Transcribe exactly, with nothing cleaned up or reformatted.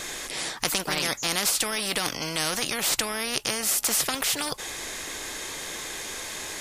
I think when right. you're in a story, you don't know that your story is dysfunctional.